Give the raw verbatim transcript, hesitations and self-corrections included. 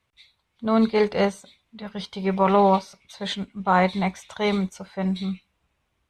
Nun gilt es, die richtige Balance zwischen beiden Extremen zu finden.